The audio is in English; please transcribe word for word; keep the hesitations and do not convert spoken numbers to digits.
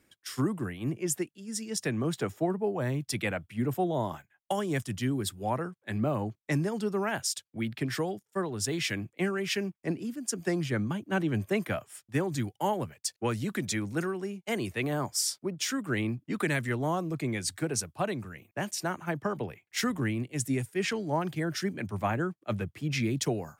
TruGreen is the easiest and most affordable way to get a beautiful lawn. All you have to do is water and mow, and they'll do the rest. Weed control, fertilization, aeration, and even some things you might not even think of. They'll do all of it, while you can do literally anything else. With TruGreen, you can have your lawn looking as good as a putting green. That's not hyperbole. TruGreen is the official lawn care treatment provider of the P G A Tour.